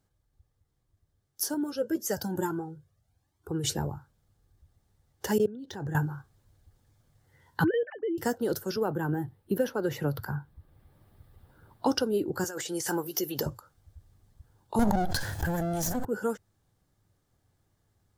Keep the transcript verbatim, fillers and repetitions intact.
Co może być za tą bramą? Pomyślała. Tajemnicza brama. Amelka delikatnie otworzyła bramę i weszła do środka. Oczom jej ukazał się niesamowity widok. Ogród pełen niezwykłych roślin